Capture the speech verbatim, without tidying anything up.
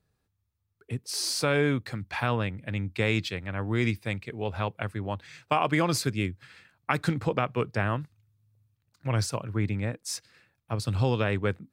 it's so compelling and engaging, and I really think it will help everyone. But I'll be honest with you, I couldn't put that book down when I started reading it. I was on holiday with